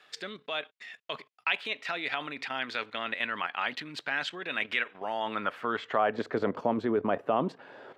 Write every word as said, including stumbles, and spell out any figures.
system, but okay, I can't tell you how many times I've gone to enter my iTunes password and I get it wrong on the first try just because I'm clumsy with my thumbs.